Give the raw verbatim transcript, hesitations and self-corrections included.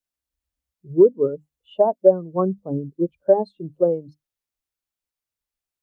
Woodworth shot down one plane, which crashed in flames.